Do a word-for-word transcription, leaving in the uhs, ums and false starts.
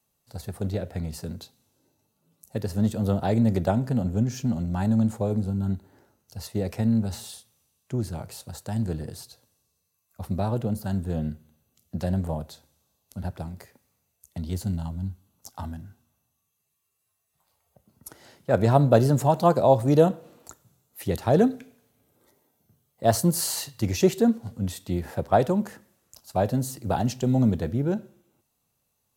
dass wir von dir abhängig sind. Herr, dass wir nicht unseren eigenen Gedanken und Wünschen und Meinungen folgen, sondern dass wir erkennen, was du sagst, was dein Wille ist. Offenbare du uns deinen Willen in deinem Wort und hab Dank. In Jesu Namen. Amen. Ja, wir haben bei diesem Vortrag auch wieder vier Teile. Erstens die Geschichte und die Verbreitung. Zweitens Übereinstimmungen mit der Bibel.